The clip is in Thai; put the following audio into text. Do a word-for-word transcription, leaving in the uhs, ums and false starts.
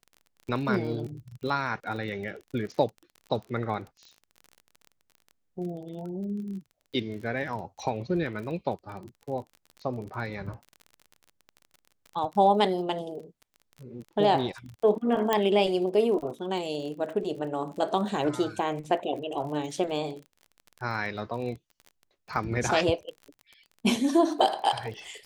น้ำมันราดอะไรอย่างเงี้ย หรือตบตบมันก่อนกลิ่นจะได้ออกของส่วนใหญ่มันต้องตบครับพวกสมุนไพรอะเนาะอ๋อเพราะว่ามันมันเขาเรียกตัวพวกน้ำมันหรืออะไรอย่างงี้มันก็อยู่ข้างในวัตถุดิบมันเนาะเราต้องหาวิธีการสกัดมันออกมาใช่ไหมใช่เราต้องทำให้ได้ใช้เฮดใช่